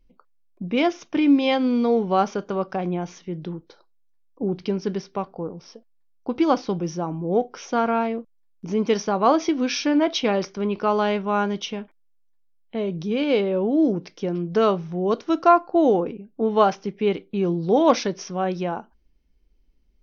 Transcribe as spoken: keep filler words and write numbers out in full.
Беспременно у вас этого коня сведут. Уткин забеспокоился. Купил особый замок к сараю. Заинтересовалось и высшее начальство Николая Ивановича. Эге, Уткин, да вот вы какой! У вас теперь и лошадь своя.